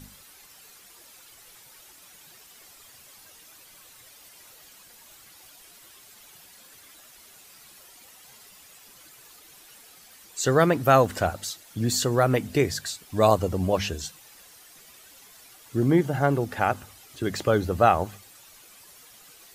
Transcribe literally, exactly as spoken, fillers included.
Ceramic valve taps use ceramic discs rather than washers. Remove the handle cap to expose the valve.